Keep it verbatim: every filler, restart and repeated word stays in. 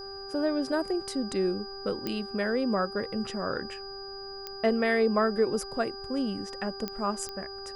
So there was nothing to do but leave Mary Margaret in charge, and Mary Margaret was quite pleased at the prospect.